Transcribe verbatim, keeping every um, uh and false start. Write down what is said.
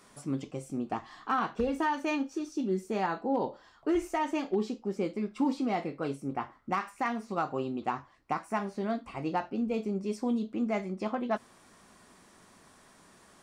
했으면 좋겠습니다. 아, 계사생 칠십일 세하고 을사생 오십구 세들 조심해야 될 거 있습니다. 낙상수가 보입니다. 낙상수는 다리가 삔다든지 손이 삔다든지 허리가